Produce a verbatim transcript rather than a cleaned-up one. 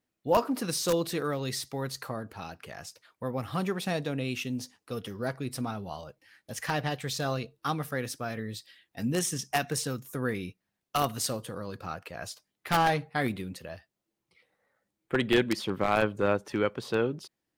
Welcome to the Sold Too Early Sports Card Podcast, where one hundred percent of donations go directly to my wallet. That's Kai Patricelli, I'm Afraid of Spiders, and this is episode three of the Sold Too Early Podcast. Kai, how are you doing today? Pretty good. We survived uh, two episodes.